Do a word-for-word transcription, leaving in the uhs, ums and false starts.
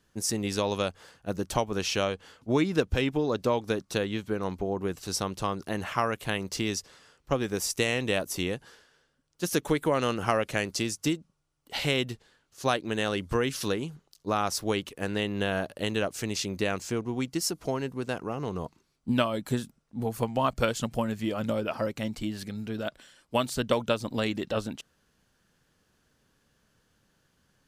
And Cindy Zolliver at the top of the show. We the People, a dog that uh, you've been on board with for some time, and Hurricane Tiz, probably the standouts here. Just a quick one on Hurricane Tiz. Did head Flake Manelli briefly last week and then uh, ended up finishing downfield. Were we disappointed with that run or not? No, because, well, from my personal point of view, I know that Hurricane Tiz is going to do that. Once the dog doesn't lead, it doesn't